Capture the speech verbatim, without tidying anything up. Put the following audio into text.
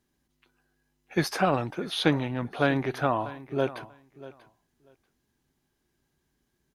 His talent at singing and playing guitar led to